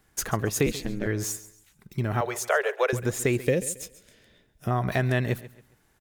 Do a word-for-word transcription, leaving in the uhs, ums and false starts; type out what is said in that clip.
this conversation. There's, you know, how we started. What is the safest? Um, and then if